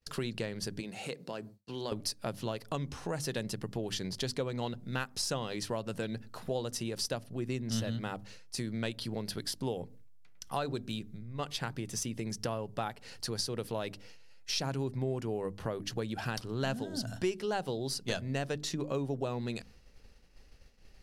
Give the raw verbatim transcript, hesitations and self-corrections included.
Creed games have been hit by bloat of like unprecedented proportions, just going on map size rather than quality of stuff within mm-hmm. said map to make you want to explore. I would be much happier to see things dialed back to a sort of like Shadow of Mordor approach where you had levels, ah. big levels, but yep. never too overwhelming.